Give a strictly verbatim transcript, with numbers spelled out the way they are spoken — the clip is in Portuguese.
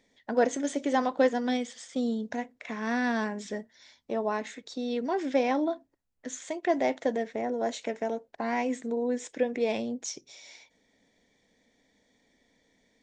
Agora, se você quiser uma coisa mais, assim, pra casa, eu acho que uma vela, eu sou sempre adepta da vela, eu acho que a vela traz luz para o ambiente.